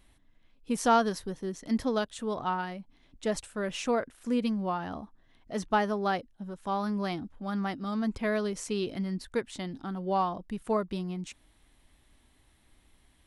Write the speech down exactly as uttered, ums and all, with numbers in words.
He saw this with his intellectual eye, just for a short, fleeting while, as by the light of a falling lamp one might momentarily see an inscription on a wall before being entranced.